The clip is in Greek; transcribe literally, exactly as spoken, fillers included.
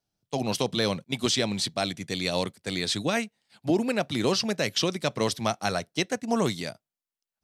το γνωστό πλέον nicosia municipality τελεία org τελεία c y, μπορούμε να πληρώσουμε τα εξώδικα πρόστιμα αλλά και τα τιμολόγια.